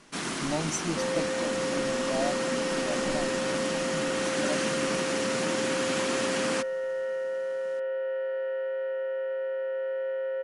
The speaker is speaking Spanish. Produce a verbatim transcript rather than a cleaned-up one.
Nancy Spector fue nombrada como curadora de cosas industriales.